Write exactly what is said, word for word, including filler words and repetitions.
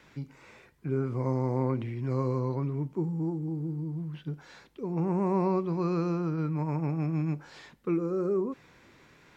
Le vent du nord nous pousse tendrement pleurer.